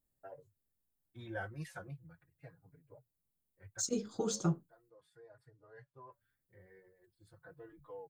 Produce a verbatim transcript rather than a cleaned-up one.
Claro. Y la misa misma cristiana es un ritual. Estás Sí, justo. juntándose, haciendo esto. Eh, si sos católico,